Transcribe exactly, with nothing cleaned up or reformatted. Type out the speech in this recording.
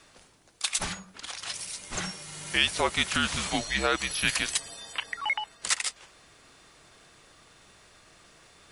Kentucky Church is what we have in chicken.